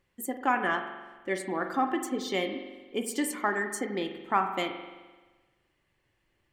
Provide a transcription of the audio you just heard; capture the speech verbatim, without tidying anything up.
have gone up, there's more competition, it's just harder to make profit.